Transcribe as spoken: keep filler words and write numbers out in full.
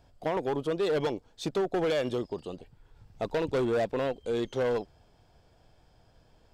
कौन करुँच एवं शीत को भाया एंजॉय करुँच कौन कहे आप